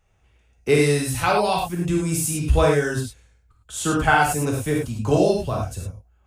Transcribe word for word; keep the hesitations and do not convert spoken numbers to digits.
is how often do we see players surpassing the fifty-goal plateau?